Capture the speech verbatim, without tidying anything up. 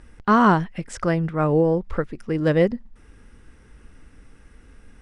"Ah!" exclaimed Raoul, perfectly livid.